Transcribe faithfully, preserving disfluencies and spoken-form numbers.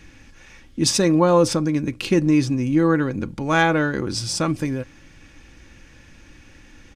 You're saying, well, it's something in the kidneys, in the urine, or in the bladder. It was something that...